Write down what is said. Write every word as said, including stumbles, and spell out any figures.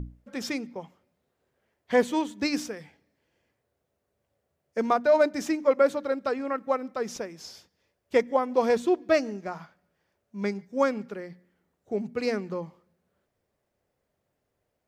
veinticinco, Jesús dice, en Mateo veinticinco, el verso treinta y uno al cuarenta y seis, que cuando Jesús venga, me encuentre cumpliendo